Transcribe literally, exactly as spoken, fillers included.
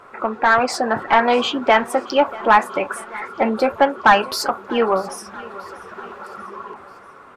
Comparison of energy density of plastics and different types of fuels.